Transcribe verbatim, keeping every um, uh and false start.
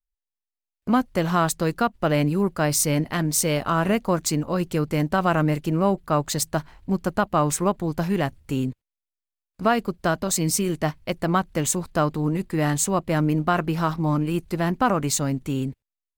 Mattel haastoi kappaleen julkaisseen M C A Recordsin oikeuteen tavaramerkin loukkauksesta, mutta tapaus lopulta hylättiin. Vaikuttaa tosin siltä, että Mattel suhtautuu nykyään suopeammin Barbie-hahmoon liittyvään parodisointiin.